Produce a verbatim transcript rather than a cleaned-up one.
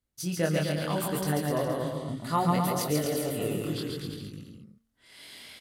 Siegermengen aufgeteilt worden und kaum etwas wäre von ihr übrig geblieben.